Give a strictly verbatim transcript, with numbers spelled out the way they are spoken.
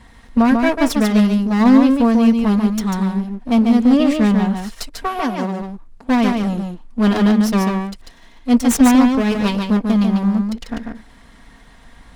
Margaret was ready long before the appointed time, and had leisure enough to cry a little, quietly, when unobserved, and to smile brightly when anyone looked at her.